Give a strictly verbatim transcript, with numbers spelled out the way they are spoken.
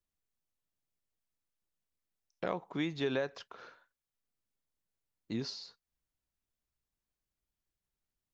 É o Kwid elétrico. Isso.